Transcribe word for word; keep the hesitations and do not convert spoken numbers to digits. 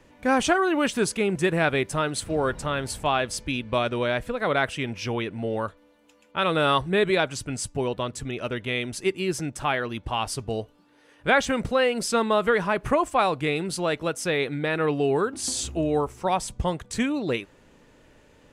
Gosh, I really wish this game did have a times four or times five speed, by the way. I feel like I would actually enjoy it more. I don't know. Maybe I've just been spoiled on too many other games. It is entirely possible. I've actually been playing some uh, very high-profile games like, let's say, Manor Lords or Frostpunk two lately.